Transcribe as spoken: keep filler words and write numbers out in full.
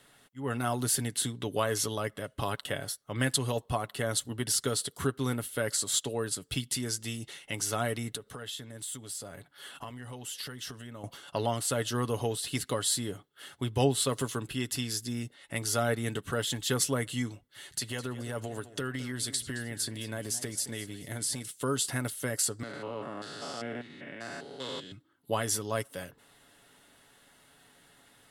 You are now listening to the Why Is It Like That podcast, a mental health podcast where we discuss the crippling effects of stories of P T S D, anxiety, depression, and suicide. I'm your host, Trey Trevino, alongside your other host, Heath Garcia. We both suffer from P T S D, anxiety, and depression just like you. Together, we have over thirty years experience in the United States Navy and seen firsthand effects of mental health. Why is it like that?